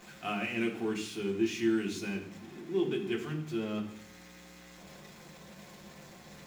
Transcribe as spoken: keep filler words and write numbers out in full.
Uh, and of course, uh, this year is that a little bit different. Uh,